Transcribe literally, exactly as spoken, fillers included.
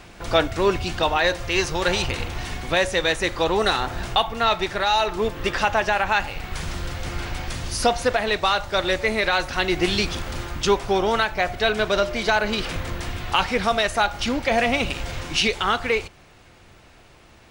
Control की कवायद तेज हो रही है, वैसे वैसे कोरोना अपना विकराल रूप दिखाता जा रहा है। सबसे पहले बात कर लेते हैं राजधानी दिल्ली की, जो कोरोना कैपिटल में बदलती जा रही है। आखिर हम ऐसा क्यों कह रहे हैं? ये आंकड़े